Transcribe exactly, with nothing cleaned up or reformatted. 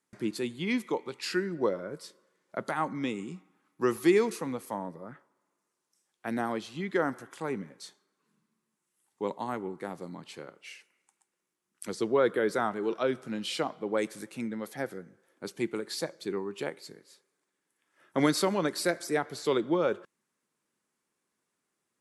Peter, you've got the true word about me, revealed from the Father, and now as you go and proclaim it, well, I will gather my church. As the word goes out, it will open and shut the way to the kingdom of heaven as people accept it or reject it. And when someone accepts the apostolic word,